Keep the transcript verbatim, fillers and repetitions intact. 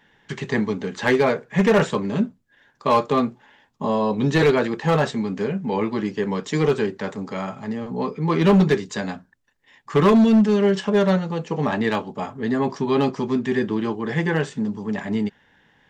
이렇게 된 분들, 자기가 해결할 수 없는 그 어떤 어 문제를 가지고 태어나신 분들, 뭐 얼굴이 이게 뭐 찌그러져 있다든가 아니면 뭐, 뭐 이런 분들 있잖아. 그런 분들을 차별하는 건 조금 아니라고 봐. 왜냐면 그거는 그분들의 노력으로 해결할 수 있는 부분이 아니니.